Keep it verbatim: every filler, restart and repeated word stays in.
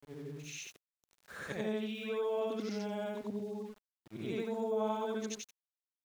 Hej, odrzekł i wołałeś